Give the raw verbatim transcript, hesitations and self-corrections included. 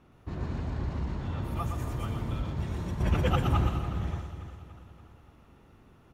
Fast die zweihundert.